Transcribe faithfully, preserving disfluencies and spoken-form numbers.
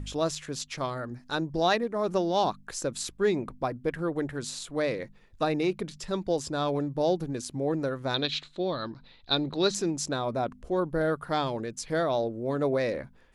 lustrous charm, and blinded are the locks of spring by bitter winter's sway. Thy naked temples now in baldness mourn their vanished form, and glistens now that poor bare crown, its hair all worn away.